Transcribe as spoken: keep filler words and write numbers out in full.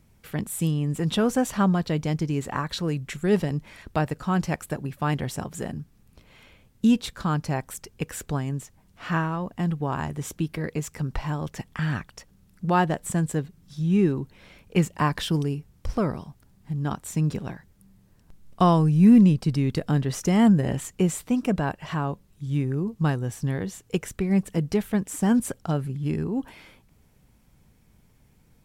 different scenes and shows us how much identity is actually driven by the context that we find ourselves in. Each context explains how and why the speaker is compelled to act, why that sense of you is actually plural and not singular. All you need to do to understand this is think about how you, my listeners, experience a different sense of you